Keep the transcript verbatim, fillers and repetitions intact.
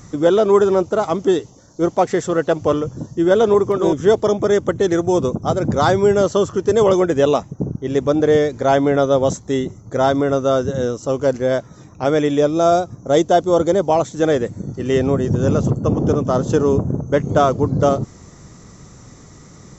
ಇವೆಲ್ಲ ನೋಡಿದ ನಂತರ ಹಂಪಿ ವಿರೂಪಾಕ್ಷೇಶ್ವರ ಟೆಂಪಲ್ ಇವೆಲ್ಲ ನೋಡಿಕೊಂಡು ಶಿವ ಪರಂಪರೆ ಪಟ್ಟಿಯಲ್ಲಿ ಇರ್ಬೋದು. ಆದರೆ ಗ್ರಾಮೀಣ ಸಂಸ್ಕೃತಿನೇ ಒಳಗೊಂಡಿದೆ ಎಲ್ಲ. ಇಲ್ಲಿ ಬಂದರೆ ಗ್ರಾಮೀಣದ ವಸತಿ, ಗ್ರಾಮೀಣದ ಸೌಕರ್ಯ, ಆಮೇಲೆ ಇಲ್ಲಿ ಎಲ್ಲ ರೈತಾಪಿ ವರ್ಗನೇ ಭಾಳಷ್ಟು ಜನ ಇದೆ. ಇಲ್ಲಿ ನೋಡಿ ಇದೆಲ್ಲ ಸುತ್ತಮುತ್ತಲಿನಂಥ ಹಸಿರು, ಬೆಟ್ಟ, ಗುಡ್ಡ.